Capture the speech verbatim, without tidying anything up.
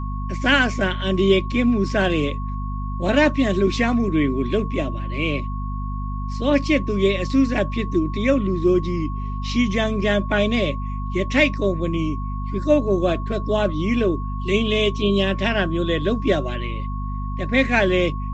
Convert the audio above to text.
အစအစအန္တရာယ်ကင်းမှုစတဲ့ဝါဒဖြန့်လှုပ်ရှားမှုတွေကိုလုပ်ပြပါတယ်။စောချစ်သူရဲ့အစုစပ်ဖြစ်သူတရုတ်လူဆိုးကြီးရှီဂျန်ဂျန်ပိုင်နဲ့ရထိုက်ကုမ္ပဏီရွှေကုတ်ကိုကထွက်သွားပြီလို့လိန်လေကျင်ညာထားတာမျိုးလည်းလုပ်ပြပါတယ်။တစ်ဖက်ကလည်း